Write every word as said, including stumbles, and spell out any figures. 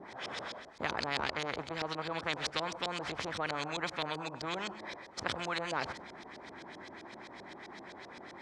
Ja, nou ja, uh, ik had er nog helemaal geen verstand van, dus ik ging gewoon naar mijn moeder van, wat moet ik doen? Zegt mijn moeder, nou,